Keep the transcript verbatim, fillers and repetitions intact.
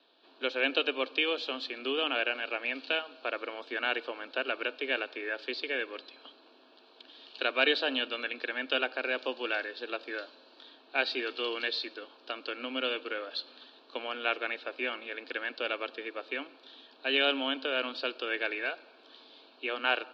Los eventos deportivos son sin duda una gran herramienta para promocionar y fomentar la práctica de la actividad física y deportiva. Tras varios años donde el incremento de las carreras populares en la ciudad ha sido todo un éxito, tanto en número de pruebas como en la organización y el incremento de la participación, ha llegado el momento de dar un salto de calidad y aunar